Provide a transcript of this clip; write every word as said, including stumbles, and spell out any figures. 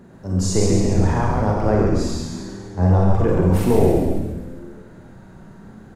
and seeing, you know, how can I play this? And I put it on the floor.